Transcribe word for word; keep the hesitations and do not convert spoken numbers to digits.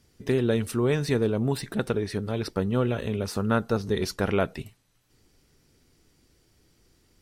La influencia de la música tradicional española en las sonatas de Scarlatti.